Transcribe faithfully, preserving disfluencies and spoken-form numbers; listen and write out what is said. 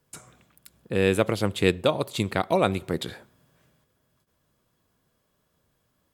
Zapraszam Cię do odcinka o landing page.